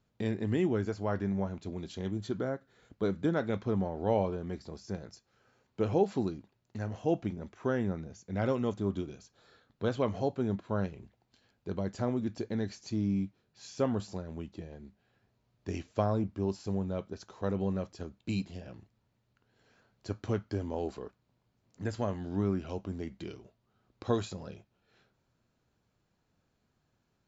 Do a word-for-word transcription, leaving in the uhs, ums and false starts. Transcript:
And in many ways, that's why I didn't want him to win the championship back. But if they're not going to put him on Raw, then it makes no sense. But hopefully, and I'm hoping, I'm praying on this, and I don't know if they'll do this, but that's why I'm hoping and praying that by the time we get to N X T SummerSlam weekend, they finally build someone up that's credible enough to beat him, to put them over. And that's why I'm really hoping they do, personally.